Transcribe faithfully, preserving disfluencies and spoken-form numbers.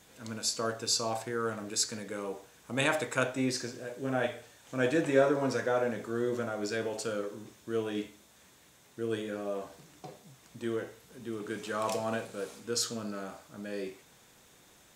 I'm going to start this off here, and I'm just going to go, I may have to cut these because when I when I did the other ones I got in a groove and I was able to really really uh, do it do a good job on it, but this one uh, I may